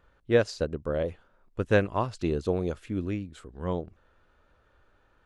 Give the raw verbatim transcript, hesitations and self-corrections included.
"Yes," said Debray, "but then Ostia is only a few leagues from Rome."